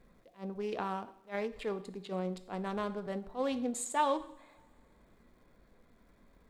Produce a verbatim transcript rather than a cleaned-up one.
And we are very thrilled to be joined by none other than Polly himself.